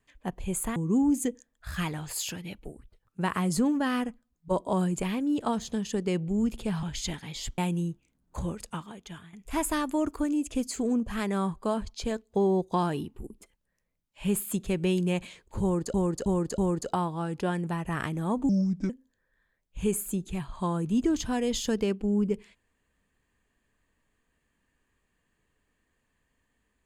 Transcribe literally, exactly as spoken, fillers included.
و پسر روز خلاص شده بود و از اون ور با آدمی آشنا شده بود که عاشقش، یعنی کرد آقا جان. تصور کنید که تو اون پناهگاه چه قوقایی بود. حسی که بین کرد کرد کرد کرد آقا جان و رعنا بود، حسی که هادی دچارش شده بود